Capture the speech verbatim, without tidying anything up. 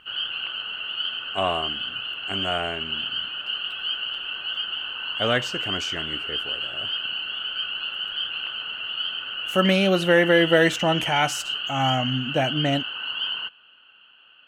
Um, and then I liked the chemistry on U K four though. For me, it was very, very, very strong cast. Um, that meant